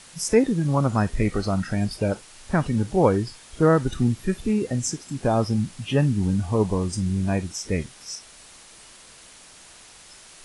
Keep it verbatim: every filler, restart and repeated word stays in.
As stated in one of my papers on Tramstep, counting the boys, there are between fifty and sixty thousand genuine hobos in the United States.